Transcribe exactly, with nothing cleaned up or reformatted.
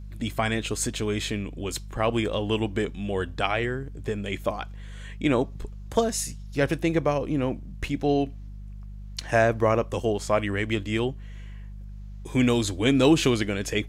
the financial situation was probably a little bit more dire than they thought. You know, p- plus you have to think about, you know, people have brought up the whole Saudi Arabia deal. Who knows when those shows are going to take